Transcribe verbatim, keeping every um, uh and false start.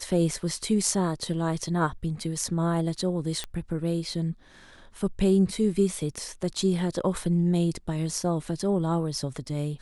face was too sad to lighten up into a smile at all this preparation for paying two visits that she had often made by herself at all hours of the day.